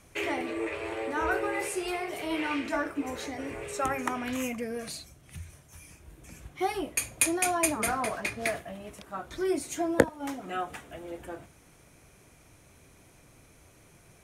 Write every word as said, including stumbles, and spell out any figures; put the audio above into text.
Okay, now we're going to see it in um, dark motion. Sorry, Mom, I need to do this. Hey, turn that light on. No, I can't. I need to cook. Please, turn that light on. No, I need to cook.